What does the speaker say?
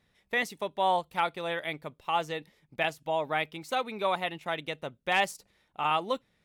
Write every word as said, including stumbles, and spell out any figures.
fantasy football calculator and composite best ball rankings so that we can go ahead and try to get the best uh, look